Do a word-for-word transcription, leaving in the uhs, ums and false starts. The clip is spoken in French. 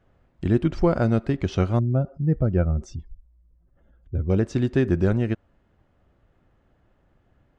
Il est toutefois à noter que ce rendement n'est pas garanti. La volatilité des derniers